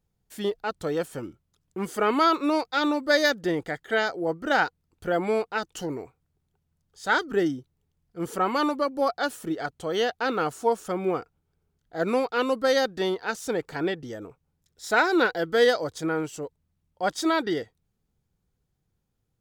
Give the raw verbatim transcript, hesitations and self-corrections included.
fi atɔyɛ fam. Mframa no ano bɛyɛ den kakra wɔ bere a prɛmo ato no. Saa bere yi, mframa no bɛbɔ afiri atɔyɛ anafoɔ fam a ɛno ano bɛyɛ den asene kane deɛ no. Saa na ɛbɛyɛ ɔkyena nso. Ɔkyena deɛ,